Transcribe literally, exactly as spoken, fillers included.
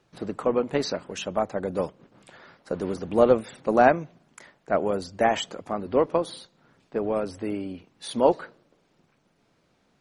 to the Korban Pesach, or Shabbat HaGadol. So there was the blood of the lamb that was dashed upon the doorposts. There was the smoke